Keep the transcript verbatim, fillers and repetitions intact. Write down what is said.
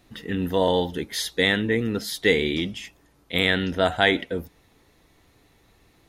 It involved expanding the stage and the height of